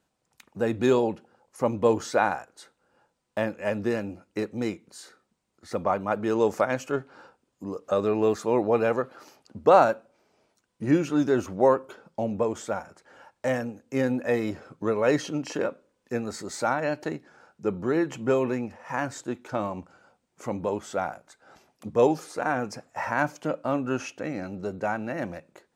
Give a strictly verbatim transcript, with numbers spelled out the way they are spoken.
they build from both sides, and, and then it meets. Somebody might be a little faster, other a little slower, whatever, but usually there's work on both sides. And in a relationship, in the society, the bridge building has to come from both sides. Both sides have to understand the dynamic